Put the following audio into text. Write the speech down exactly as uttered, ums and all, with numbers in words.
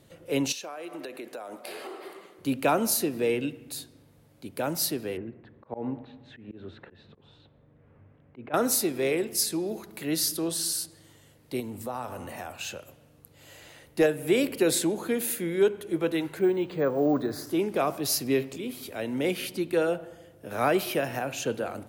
Entscheidender Gedanke. Die ganze Welt, die ganze Welt kommt zu Jesus Christus. Die ganze Welt sucht Christus, den wahren Herrscher. Der Weg der Suche führt über den König Herodes. Den gab es wirklich, ein mächtiger, reicher Herrscher der